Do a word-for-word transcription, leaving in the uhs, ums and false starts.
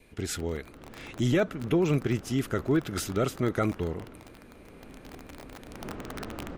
присвоен. И я должен прийти в какую-то государственную контору,